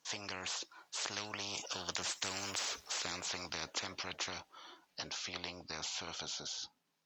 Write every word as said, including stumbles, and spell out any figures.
fingers slowly over the stones, sensing their temperature and feeling their surfaces.